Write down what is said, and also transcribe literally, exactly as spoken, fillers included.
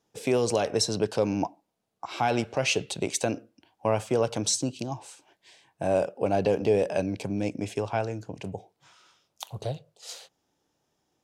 It feels like this has become highly pressured to the extent where I feel like I'm sneaking off uh, when I don't do it, and can make me feel highly uncomfortable. Okay.